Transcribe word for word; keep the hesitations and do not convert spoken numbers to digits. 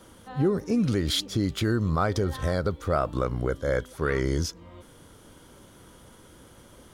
Your English teacher might have had a problem with that phrase.